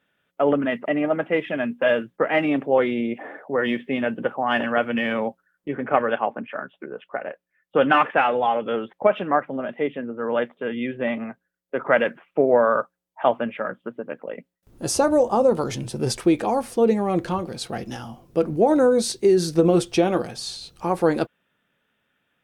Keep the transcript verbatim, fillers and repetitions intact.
eliminates any limitation and says for any employee where you've seen a decline in revenue, you can cover the health insurance through this credit. So it knocks out a lot of those question marks and limitations as it relates to using the credit for health insurance specifically. Several other versions of this tweak are floating around Congress right now, but Warner's is the most generous, offering a